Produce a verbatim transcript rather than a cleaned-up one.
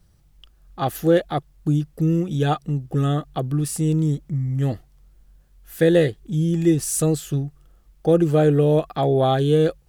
Afue akpui kun ya nglan abluseni nyon. Fele ile sansu. Côte d'Ivoire lo awaye